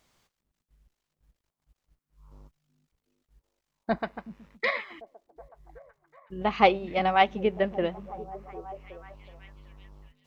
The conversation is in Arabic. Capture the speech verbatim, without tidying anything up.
ده حقيقي، انا معاكي جدا في ده.